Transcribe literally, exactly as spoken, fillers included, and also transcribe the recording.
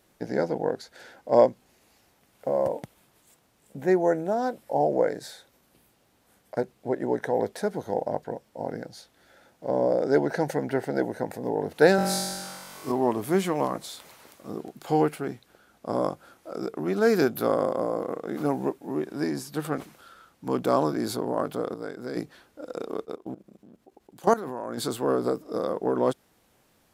the other works, uh, uh, they were not always a, what you would call a typical opera audience. Uh, they would come from different, they would come from the world of dance, the world of visual arts, uh, poetry, uh, related, uh, you know, re these different modalities of art. Uh, they, they uh, part of our audiences were that uh, were large.